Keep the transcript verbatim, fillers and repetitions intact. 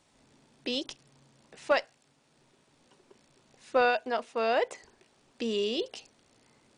beak, foot, foot, no foot, beak,